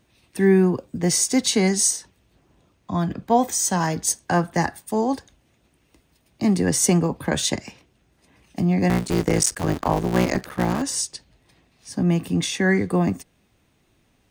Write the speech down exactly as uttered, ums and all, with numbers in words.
through the stitches on both sides of that fold and do a single crochet. And you're going to do this going all the way across. So making sure you're going through